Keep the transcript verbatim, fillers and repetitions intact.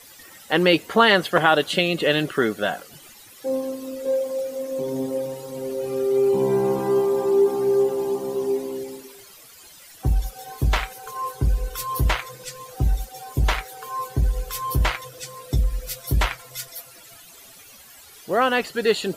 and make plans for how to change and improve that. We're on Expedition